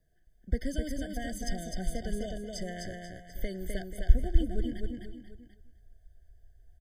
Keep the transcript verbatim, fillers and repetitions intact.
Because I was quite versatile, I said a lot to things that probably wouldn't